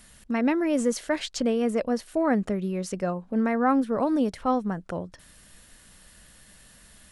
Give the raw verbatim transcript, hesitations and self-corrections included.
My memory is as fresh today as it was four and thirty years ago, when my wrongs were only a twelve-month-old.